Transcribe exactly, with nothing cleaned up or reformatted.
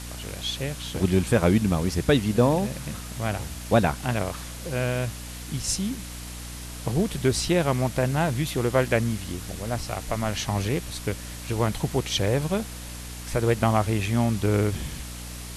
Je la cherche. Vous devez le faire à une main, oui, c'est pas évident. Voilà. Voilà. Alors, euh, ici, route de Sierra Montana vue sur le Val d'Anivier. Bon, voilà, ça a pas mal changé parce que je vois un troupeau de chèvres. Ça doit être dans la région de